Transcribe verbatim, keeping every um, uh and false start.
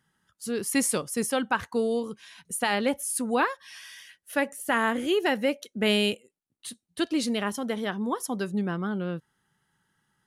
C'est ça, c'est ça le parcours. Ça allait de soi. Fait que ça arrive avec, ben, t- toutes les générations derrière moi sont devenues mamans, là.